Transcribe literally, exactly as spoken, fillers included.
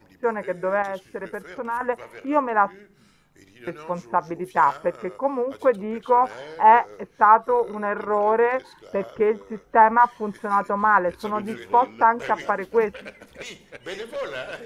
che doveva essere personale, io me la responsabilità, perché comunque dico è stato un errore, perché il sistema ha funzionato male, sono disposta anche a fare questo.